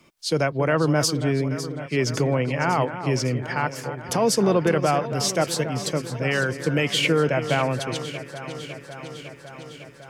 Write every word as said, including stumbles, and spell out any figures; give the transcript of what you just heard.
so that whatever messaging is going out is impactful. Tell us a little bit about the steps that you took there to make sure that balance was.